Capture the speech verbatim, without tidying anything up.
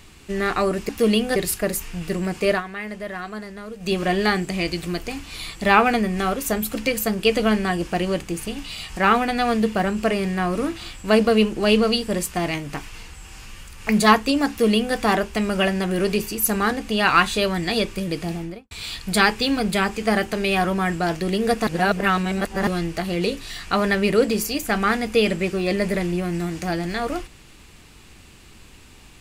ಅವರು ಲಿಂಗ ತಿರಸ್ಕರಿಸಿದ್ರು ಮತ್ತು ರಾಮಾಯಣದ ರಾಮನನ್ನು ಅವರು ದೇವರಲ್ಲ ಅಂತ ಹೇಳಿದ್ರು. ಮತ್ತು ರಾವಣನನ್ನು ಅವರು ಸಾಂಸ್ಕೃತಿಕ ಸಂಕೇತಗಳನ್ನಾಗಿ ಪರಿವರ್ತಿಸಿ ರಾವಣನ ಒಂದು ಪರಂಪರೆಯನ್ನು ಅವರು ವೈಭವಿ ವೈಭವೀಕರಿಸ್ತಾರೆ ಅಂತ. ಜಾತಿ ಮತ್ತು ಲಿಂಗ ತಾರತಮ್ಯಗಳನ್ನು ವಿರೋಧಿಸಿ ಸಮಾನತೆಯ ಆಶಯವನ್ನು ಎತ್ತಿ ಹಿಡಿತಾರೆ. ಅಂದರೆ ಜಾತಿ ಮತ್ತು ಜಾತಿ ತಾರತಮ್ಯ ಯಾರು ಮಾಡಬಾರ್ದು, ಲಿಂಗ ಬ್ರಾಹ್ಮಣ ಅಂತ ಹೇಳಿ ಅವನ್ನ ವಿರೋಧಿಸಿ ಸಮಾನತೆ ಇರಬೇಕು ಎಲ್ಲದರಲ್ಲಿಯೂ ಅನ್ನುವಂಥದ್ದನ್ನು ಅವರು